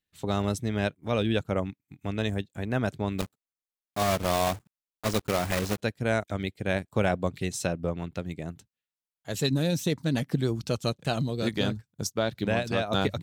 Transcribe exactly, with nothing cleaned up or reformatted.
fogalmazni, mert valahogy úgy akarom mondani, hogy, hogy nemet mondok arra, azokra a helyzetekre, amikre korábban kényszerből mondtam igent. Ez egy nagyon szép menekülő utat adtál magadnak. Igen, ezt bárki de, mondhatná. De aki,